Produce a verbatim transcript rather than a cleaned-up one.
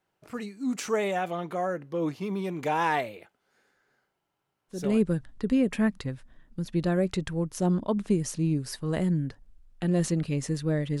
pretty outre avant-garde bohemian guy. The so labour, to be attractive, must be directed towards some obviously useful end, unless in cases where it is